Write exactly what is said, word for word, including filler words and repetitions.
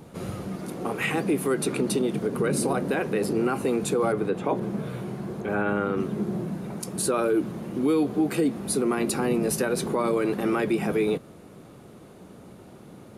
I'm happy for it to continue to progress like that. There's nothing too over the top. Um, so we'll, we'll keep sort of maintaining the status quo and, and maybe having